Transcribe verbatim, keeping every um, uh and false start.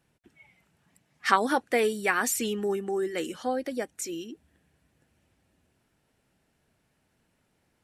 巧合地也是妹妹離開的日子